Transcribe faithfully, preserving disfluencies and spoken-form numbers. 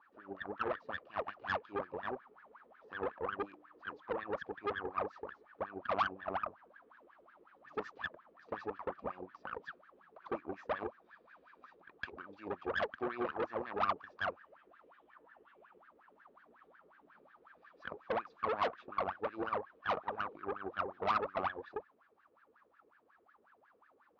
So thanks for watching my video. I hope you enjoyed.